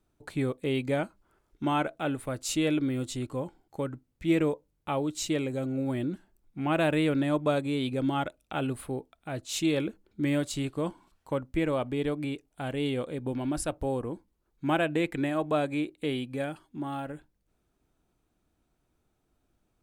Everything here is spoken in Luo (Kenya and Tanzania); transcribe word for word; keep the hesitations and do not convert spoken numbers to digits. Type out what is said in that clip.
Tokyo e higa mar aluf achiel mia ochiko kod piero auchiel gang'wen. Mar ariyo ne obagi e higa mar aluf achiel mia ochiko kod piero abiriyo gi ariyo e boma ma Sapporo. Mar adek ne obagi e higa mar